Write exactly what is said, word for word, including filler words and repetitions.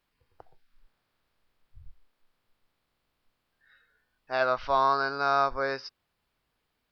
Ever fall in love with